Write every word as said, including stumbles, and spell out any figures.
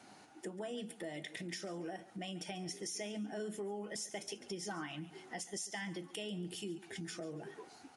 The Wavebird controller maintains the same overall aesthetic design as the standard GameCube controller.